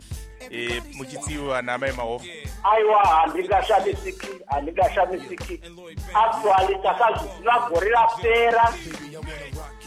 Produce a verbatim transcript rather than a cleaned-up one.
eh mukitiwa na mai maof aiwa andingasha misiki andingasha misiki actually takazi na gorira pera